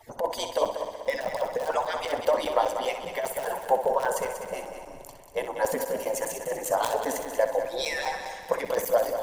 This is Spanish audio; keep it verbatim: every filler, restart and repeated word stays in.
un poquito en la parte de alojamiento y más bien gastar un poco más en, en, en unas experiencias interesantes, en la comida, porque pues